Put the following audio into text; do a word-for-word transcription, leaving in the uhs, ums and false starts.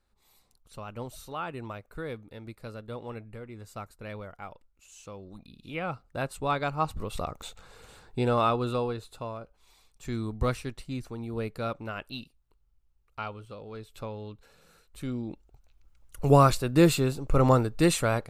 So I don't slide in my crib, and because I don't want to dirty the socks that I wear out. So yeah, that's why I got hospital socks. You know, I was always taught to brush your teeth when you wake up, not eat. I was always told to wash the dishes and put them on the dish rack